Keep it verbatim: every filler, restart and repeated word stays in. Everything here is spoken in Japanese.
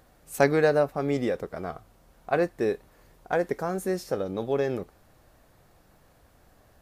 サグラダ・ファミリアとかな。あれってあれって完成したら登れんのか。